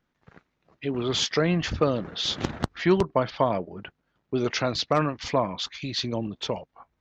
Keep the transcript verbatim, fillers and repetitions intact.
It was a strange furnace, fueled by firewood, with a transparent flask heating on the top.